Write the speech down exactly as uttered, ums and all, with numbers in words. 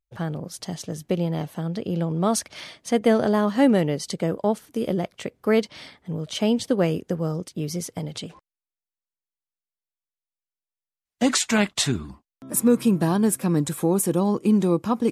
panels. Tesla's billionaire founder Elon Musk said they'll allow homeowners to go off the electric grid and will change the way the world uses energy. Extract two. A smoking ban has come into force at all indoor public